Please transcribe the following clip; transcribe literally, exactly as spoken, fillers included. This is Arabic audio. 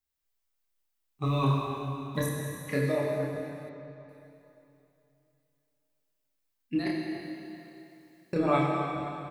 اه. بس كانت بقى وقتها ن- تامر عاشور.